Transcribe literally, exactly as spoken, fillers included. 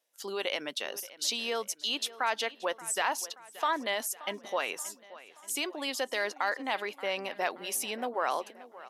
fluid images. She yields each project with zest, fondness, and poise. Sim believes that there is art in everything that we see in the world,